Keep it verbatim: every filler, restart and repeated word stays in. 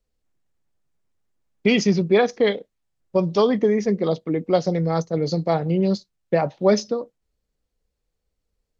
Sí, si supieras que con todo y que dicen que las películas animadas tal vez son para niños, te apuesto